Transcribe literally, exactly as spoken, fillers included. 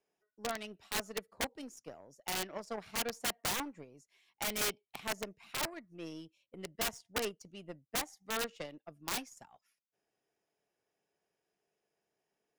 learning positive coping skills and also how to set boundaries. And it has empowered me in the best way to be the best version of myself.